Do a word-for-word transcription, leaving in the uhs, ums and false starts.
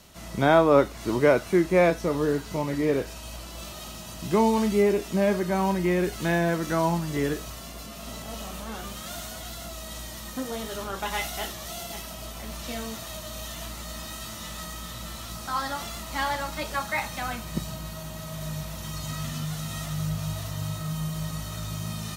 Now look, we got two cats over here that's gonna get it. Gonna get it, never gonna get it, never gonna get it. I landed on her back. That's chill. Callie don't, Callie don't take no crap, Callie.